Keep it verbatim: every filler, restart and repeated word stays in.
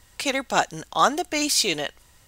button on the base unit